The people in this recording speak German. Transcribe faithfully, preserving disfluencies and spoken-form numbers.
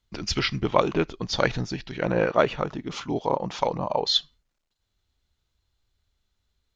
Inzwischen bewaldet und zeichnen sich durch eine reichhaltige Flora und Fauna aus.